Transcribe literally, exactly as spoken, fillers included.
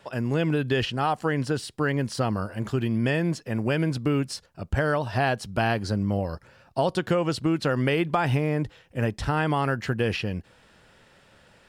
and limited edition offerings this spring and summer, including men's and women's boots, apparel, hats, bags, and more. Alta Covas boots are made by hand in a time-honored tradition.